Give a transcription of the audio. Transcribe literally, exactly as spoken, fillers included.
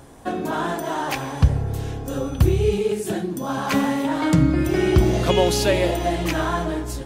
Come on, say it.